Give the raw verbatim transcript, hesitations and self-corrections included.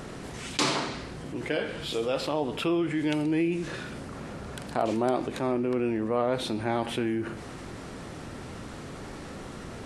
Okay, so that's all the tools you're going to need. How to mount the conduit in your vise and how to